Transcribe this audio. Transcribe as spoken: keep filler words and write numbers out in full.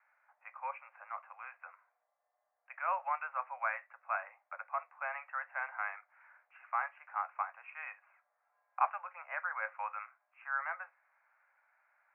He cautions her not to lose them. The girl wanders off a ways to play, but upon planning to return home, she finds she can't find her shoes. After looking everywhere for them, she remembers...